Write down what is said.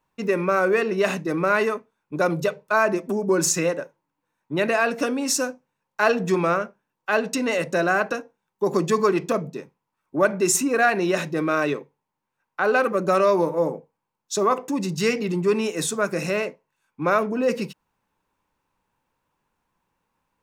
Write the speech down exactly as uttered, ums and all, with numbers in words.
ide maawel yahde maayo ngam jaɓɓaade ɓuuɓol seeɗa. Nyande alkamisa, aljuma, altine e talata koko jogori tobde wadde sirani yahde maayo. Alarba garowo o so waktuji jeeɗiɗi joni e subaka he ma nguleki